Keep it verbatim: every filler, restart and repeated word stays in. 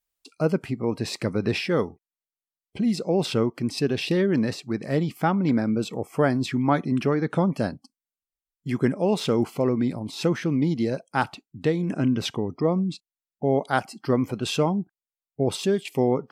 other people discover this show. Please also consider sharing this with any family members or friends who might enjoy the content. You can also follow me on social media at Dane underscore drums or at Drum for the Song, or search for